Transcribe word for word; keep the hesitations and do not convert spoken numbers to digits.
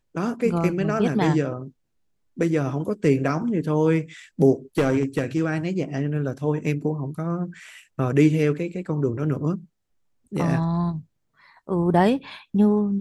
Đó, cái Rồi em mới mình nói biết là bây mà. giờ bây giờ không có tiền đóng thì thôi, buộc trời trời kêu ai nấy dạ, cho nên là thôi em cũng không có ờ, đi theo cái cái con đường đó nữa. Ờ, Dạ. ừ đấy, như